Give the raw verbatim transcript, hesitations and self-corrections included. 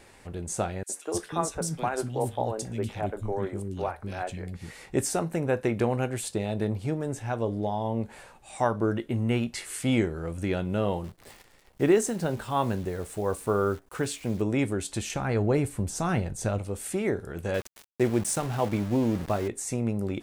In science, those concepts might as well fall into the category of black magic. It's something that they don't understand, and humans have a long harbored innate fear of the unknown. It isn't uncommon, therefore, for Christian believers to shy away from science out of a fear that they would somehow be wooed by its seemingly